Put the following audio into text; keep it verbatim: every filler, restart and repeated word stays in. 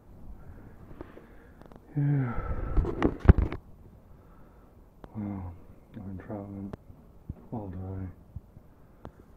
Yeah. Wow, I've been traveling all day.